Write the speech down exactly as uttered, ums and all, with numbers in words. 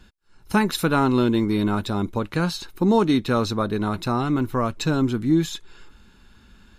Thanks for downloading the In Our Time podcast. For more details about In Our Time and for our terms of use,